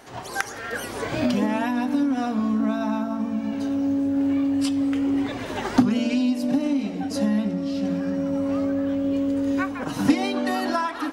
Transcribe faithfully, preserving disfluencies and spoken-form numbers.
Gather around, please pay attention. I think